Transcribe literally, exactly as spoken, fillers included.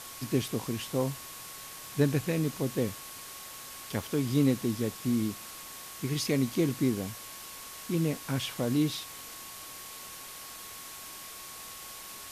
είτε στο Χριστό δεν πεθαίνει ποτέ. Και αυτό γίνεται γιατί η χριστιανική ελπίδα είναι ασφαλής